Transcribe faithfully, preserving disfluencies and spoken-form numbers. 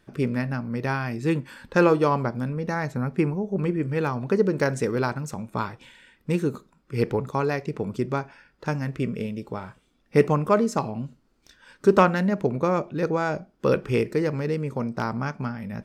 พิมพ์แนะนำไม่ได้ซึ่งถ้าเรายอมแบบนั้นไม่ได้สำนักพิมพ์เขาคงไม่พิมพ์ให้เรามันก็จะเป็นการเสียเวลาทั้งสองฝ่ายนี่คือเหตุผลข้อแรกที่ผมคิดว่าถ้างั้นพิมพ์เองดีกว่าเหตุผลข้อที่สองคือตอนนั้นเนี่ยผมก็เรียกว่าเปิดเพจก็ยังไม่ได้มีคนตามมากมายนะ